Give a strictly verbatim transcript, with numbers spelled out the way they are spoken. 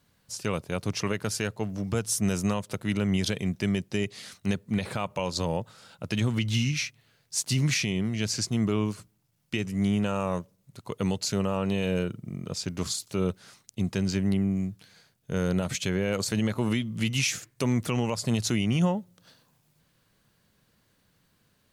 let. Já toho člověka si jako vůbec neznal v takovéhle míře intimity, ne, nechápal ho a teď ho vidíš s tím vším, že jsi s ním byl pět dní na jako emocionálně asi dost intenzivním e, návštěvě. Osvědím, jako vidíš v tom filmu vlastně něco jiného?